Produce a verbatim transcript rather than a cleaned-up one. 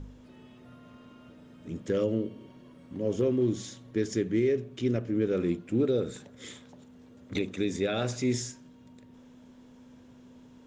Então, nós vamos perceber que na primeira leitura de Eclesiastes,